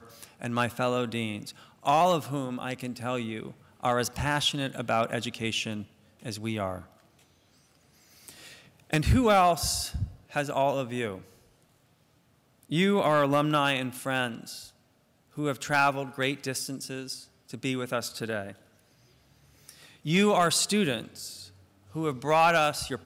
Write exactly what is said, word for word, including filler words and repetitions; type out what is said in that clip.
and my fellow deans, all of whom I can tell you are as passionate about education as we are. And who else has all of you? You are alumni and friends who have traveled great distances to be with us today. You are students who have brought us your